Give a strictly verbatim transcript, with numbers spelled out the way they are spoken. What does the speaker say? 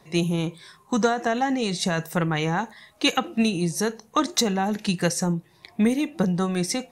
कहते हैं खुदा ताला ने इरशाद फरमाया कि अपनी इज्जत और जलाल की कसम, मेरे बंदों में से